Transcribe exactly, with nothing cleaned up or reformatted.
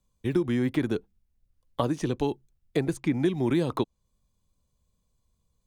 Blade ഉപയോഗിക്കരുത്. അത് ചിലപ്പോ എന്റെ സ്കിന്നിൽ മുറിയാക്കും.